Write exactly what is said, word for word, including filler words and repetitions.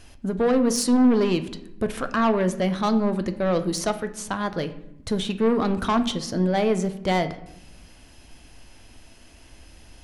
The boy was soon relieved, but for hours they hung over the girl, who suffered sadly, till she grew unconscious and lay as if dead.